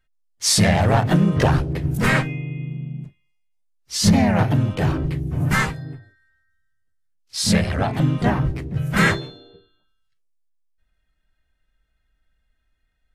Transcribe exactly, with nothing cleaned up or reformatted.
Sarah and Duck. Sarah and Duck. Sarah and Duck.